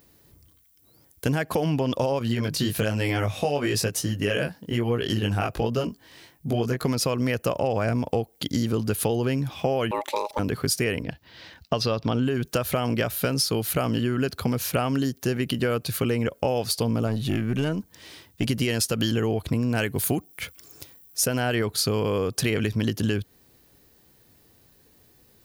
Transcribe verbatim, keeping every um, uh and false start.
Den här kombon av geometriförändringar har vi ju sett tidigare i år i den här podden. Både Commensal Meta A M och Evil the Following har gjort justeringar. Alltså att man lutar fram gaffeln så framhjulet kommer fram lite, vilket gör att du får längre avstånd mellan hjulen, vilket ger en stabilare åkning när det går fort. Sen är det också trevligt med lite lut